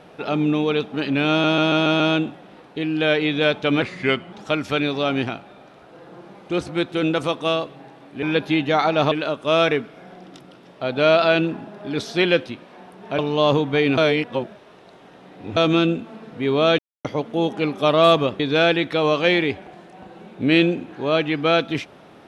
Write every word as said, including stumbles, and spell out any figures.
الأمن والاطمئنان إلا إذا تمشت خلف نظامها. تثبت النفقة للتي جعلها للأقارب أداء للصلة الله بين القوم ومن بواجب حقوق القرابة لذلك وغيره من واجبات